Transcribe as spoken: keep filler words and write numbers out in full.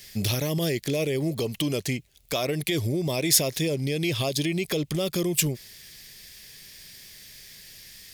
ધરામાં એકલા રહેવું ગમતું નથી, કારણ કે હું મારી સાથે અન્યની હાજરીની કલ્પના કરું છું.